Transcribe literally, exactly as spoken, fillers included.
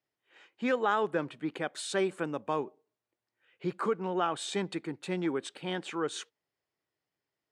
He allowed them to be kept safe in the boat. He couldn't allow sin to continue its cancerous